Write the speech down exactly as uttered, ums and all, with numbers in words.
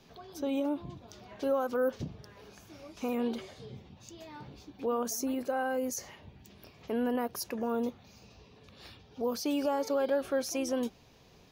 So yeah, we love her, and we'll see you guys in the next one. We'll see you guys later for season